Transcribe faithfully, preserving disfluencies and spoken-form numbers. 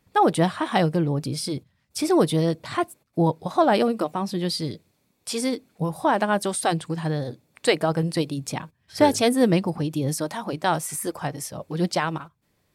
那我觉得他还有一个逻辑是，其实我觉得他我我后来用一个方式，就是其实我后来大概就算出他的最高跟最低价，所以前阵子美股回跌的时候，他回到十四块的时候我就加码，